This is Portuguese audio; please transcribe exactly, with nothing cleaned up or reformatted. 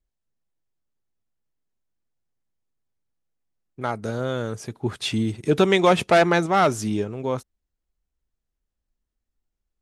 Nadando, você curtir. Eu também gosto de praia mais vazia, eu não gosto.